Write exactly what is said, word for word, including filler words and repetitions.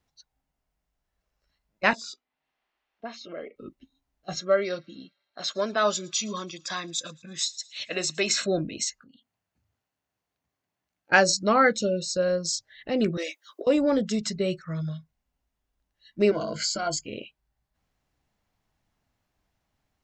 That's that's very O P. That's very O P. That's one thousand two hundred times a boost in its base form, basically. As Naruto says, anyway, what do you want to do today, Kurama? Meanwhile, Sasuke.